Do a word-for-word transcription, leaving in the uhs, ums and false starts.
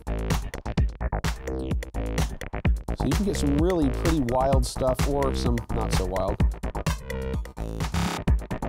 So you can get some really pretty wild stuff or some not so wild.